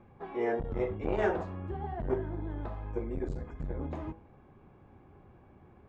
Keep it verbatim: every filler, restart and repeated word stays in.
and, and, and with the music too.